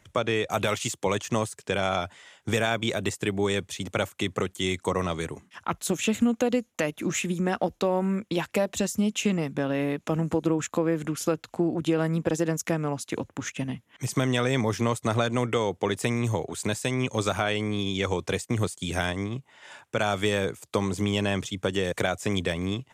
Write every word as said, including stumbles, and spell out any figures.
odpady a další společnost, která vyrábí a distribuuje přípravky proti koronaviru. A co všechno tedy teď už víme o tom, jaké přesně činy byly panu Podroužkovi v důsledku udělení prezidentské milosti odpuštěny? My jsme měli možnost nahlédnout do policejního usnesení o zahájení jeho trestního stíhání právě v tom zmíněném případě krácení daní